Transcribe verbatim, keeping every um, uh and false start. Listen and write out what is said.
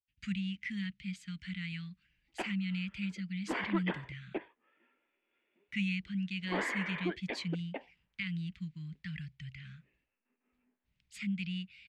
불이 그 앞에서 발하여 사면의 대적을 사르는도다. 그의 번개가 세계를 비추니 땅이 보고 떨었도다. 산들이